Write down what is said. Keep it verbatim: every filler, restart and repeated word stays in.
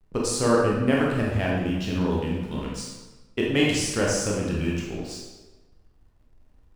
But sir, it never can have any general influence. It may distress some individuals.